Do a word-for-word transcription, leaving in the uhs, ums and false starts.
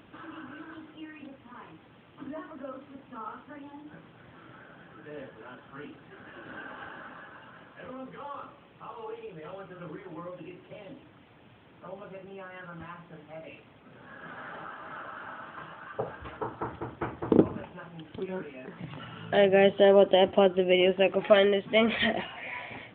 Really serious time. You ever go to a dog friend? Yeah, but not free. Everyone's gone. Halloween, they all went to the real world to get candy. Don't look at me, I have a massive headache. Oh, that's nothing serious. Alright guys, sorry about that. Pause the video so I can find this thing.